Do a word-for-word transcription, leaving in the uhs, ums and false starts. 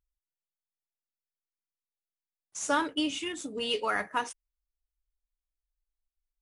Some issues we or a customer